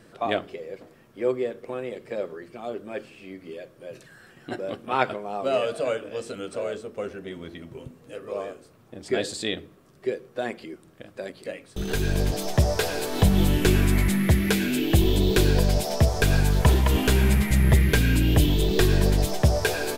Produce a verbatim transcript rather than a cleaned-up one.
podcast. Yeah. You'll get plenty of coverage, not as much as you get, but but Michael and I. No, it's always listen. It's always a pleasure to be with you, Boone. It really is. It's Good. Nice to see you. Good. Thank you. Okay. Thank you. Thanks.